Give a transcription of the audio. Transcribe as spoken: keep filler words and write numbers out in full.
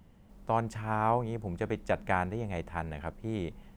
ตอนเช้าอย่างนี้ผมจะไปจัดการได้ยังไงทันนะครับพี่